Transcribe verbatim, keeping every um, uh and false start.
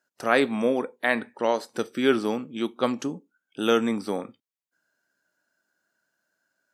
thrive more and cross the fear zone, you come to learning zone.